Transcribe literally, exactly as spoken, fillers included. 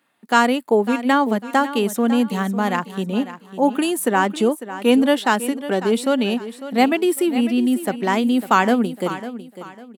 સરકારે કોવિડના વધતા કેસોને ધ્યાનમાં રાખીને ઓગણીસ રાજ્યો કેન્દ્રશાસિત પ્રદેશોને રેમડેસિવીરની સપ્લાયની ફાળવણી કરી.